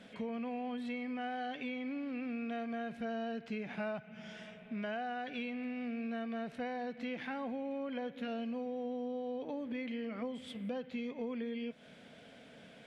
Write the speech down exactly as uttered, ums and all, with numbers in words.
كنوز ما إن مفاتحه ما إن مفاتحه لتنوء بالعصبة أولي